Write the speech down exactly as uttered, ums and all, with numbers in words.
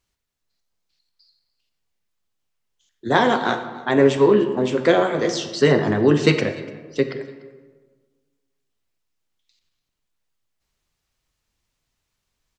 لا لا، انا مش بقول، انا مش بتكلم عن احمد عز شخصيا، انا بقول فكره، فكره.